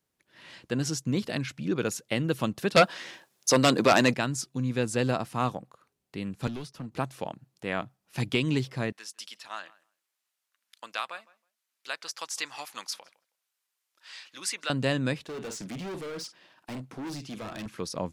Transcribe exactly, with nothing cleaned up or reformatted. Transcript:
Denn es ist nicht ein Spiel über das Ende von Twitter, sondern über eine ganz universelle Erfahrung, den Verlust von Plattformen, der Vergänglichkeit des Digitalen. Und dabei bleibt es trotzdem hoffnungsvoll. Lucy Blundell möchte, dass Videoverse ein positiver Einfluss auf